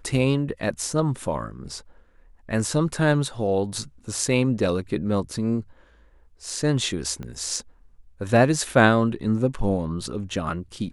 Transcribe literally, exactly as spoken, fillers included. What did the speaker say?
obtained at some farms, and sometimes holds the same delicate melting sensuousness that is found in the poems of John Keats.